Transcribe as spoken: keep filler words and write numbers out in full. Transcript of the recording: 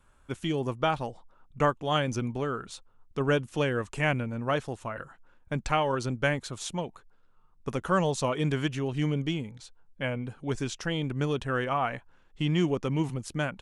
The field of battle, dark lines and blurs, the red flare of cannon and rifle fire, and towers and banks of smoke. But the colonel saw individual human beings, and, with his trained military eye, he knew what the movements meant.